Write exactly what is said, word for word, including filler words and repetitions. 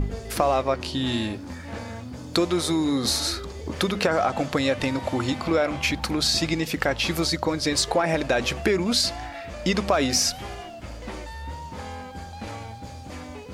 falava que todos os... tudo que a, a companhia tem no currículo eram títulos significativos e condizentes com a realidade de Perus e do país.